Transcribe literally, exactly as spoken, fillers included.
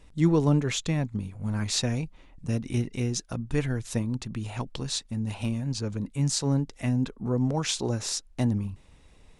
You will understand me when I say that it is a bitter thing to be helpless in the hands of an insolent and remorseless enemy.